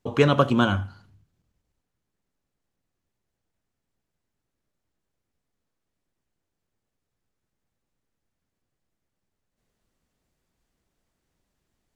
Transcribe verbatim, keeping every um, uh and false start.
Kopian apa gimana?